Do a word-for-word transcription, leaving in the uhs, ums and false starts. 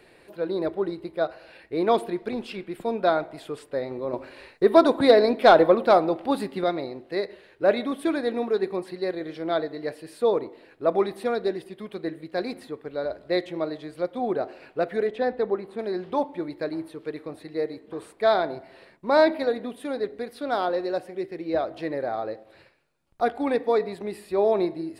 La linea politica e i nostri principi fondanti sostengono. E vado qui a elencare, valutando positivamente, la riduzione del numero dei consiglieri regionali e degli assessori, l'abolizione dell'istituto del vitalizio per la decima legislatura, la più recente abolizione del doppio vitalizio per i consiglieri toscani, ma anche la riduzione del personale della segreteria generale. Alcune poi dismissioni di